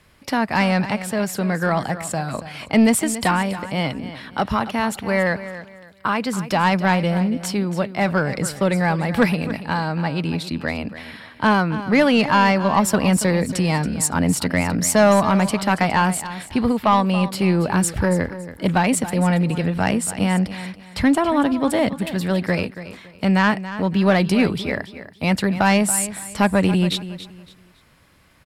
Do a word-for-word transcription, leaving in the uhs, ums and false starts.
TikTok, I am X O Swimmer Girl X O, and this is Dive In, a podcast where I just dive right into whatever is floating around my brain, um, my A D H D brain. Um, really, I will also answer D Ms on Instagram. So on my TikTok, I asked people who follow me to ask for advice if they wanted me to give advice, and turns out a lot of people did, which was really great. And that will be what I do here. Answer advice, talk about A D H D.